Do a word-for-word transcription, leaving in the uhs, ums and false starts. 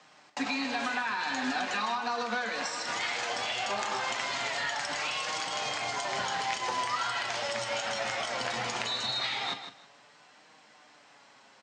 Again, number nine, Dawn Oliveris.